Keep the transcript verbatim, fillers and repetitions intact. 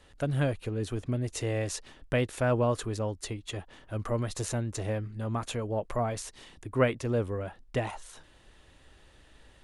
Then Hercules, with many tears, bade farewell to his old teacher, and promised to send to him, no matter at what price, the great deliverer, Death.